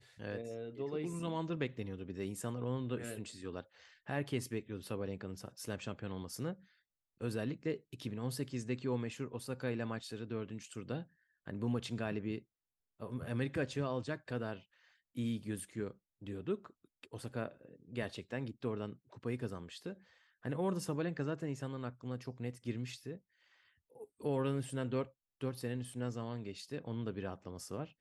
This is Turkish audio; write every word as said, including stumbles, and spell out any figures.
Evet. Eee, E, çok uzun dolayıs zamandır bekleniyordu bir de. İnsanlar onun da üstünü Evet. çiziyorlar. Herkes bekliyordu Sabalenka'nın sa- Slam şampiyon olmasını. Özellikle iki bin on sekizdeki o meşhur Osaka ile maçları dördüncü turda. Hani bu maçın galibi Amerika açığı alacak kadar iyi gözüküyor diyorduk. Osaka gerçekten gitti oradan kupayı kazanmıştı. Hani orada Sabalenka zaten insanların aklına çok net girmişti. O- Oranın üstünden dört dört senenin üstünden zaman geçti. Onun da bir rahatlaması var.